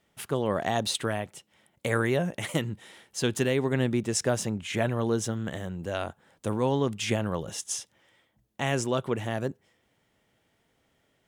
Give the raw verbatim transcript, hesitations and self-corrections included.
or abstract area. And so today we're going to be discussing generalism and uh, the role of generalists. As luck would have it,